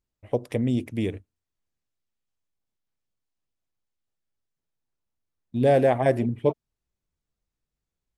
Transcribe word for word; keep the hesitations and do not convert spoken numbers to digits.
نحط كمية كبيرة. لا لا عادي بنحط.